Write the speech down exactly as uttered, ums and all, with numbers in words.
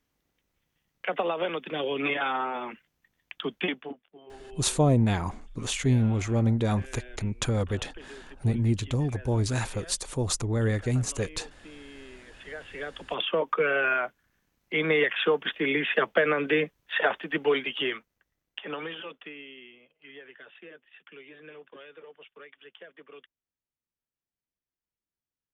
Καταλαβαίνω την αγωνία του τύπου που... It was fine now, but the stream was running down thick and turbid, and it needed all the boys' efforts to force the wherry against it. Σιγά σιγά το Πασόκ είναι η αξιόπιστη λύση απέναντι σε αυτή την πολιτική. Και νομίζω ότι η διαδικασία της εκλογής νέου Προέδρου, όπως προέκυψε και από την πρώτη